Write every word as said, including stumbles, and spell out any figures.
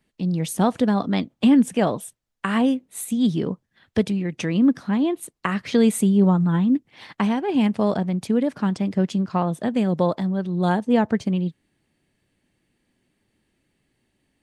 in your self-development and skills. I see you. But do your dream clients actually see you online? I have a handful of intuitive content coaching calls available and would love the opportunity